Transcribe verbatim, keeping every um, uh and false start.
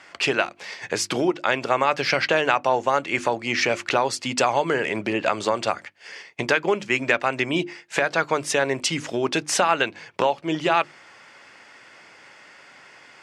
Killer. Es droht ein dramatischer Stellenabbau, warnt E V G-Chef Klaus-Dieter Hommel in Bild am Sonntag. Hintergrund: wegen der Pandemie fährt der Konzern in tiefrote Zahlen, braucht Milliarden